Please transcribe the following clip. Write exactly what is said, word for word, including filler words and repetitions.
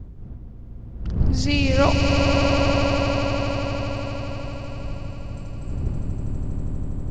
Zero.